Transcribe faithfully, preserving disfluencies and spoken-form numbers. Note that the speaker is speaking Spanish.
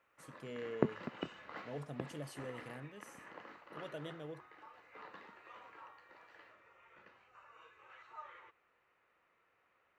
Así que me gustan mucho las ciudades grandes, como también me gusta...